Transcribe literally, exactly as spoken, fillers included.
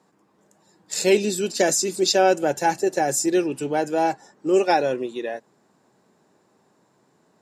خیلی زود کثیف میشود و تحت تاثیر رطوبت و نور قرار میگیرد.